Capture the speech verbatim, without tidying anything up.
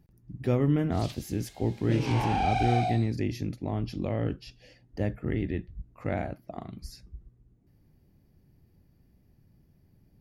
Government offices, corporations, and other organizations launch large decorated krathongs.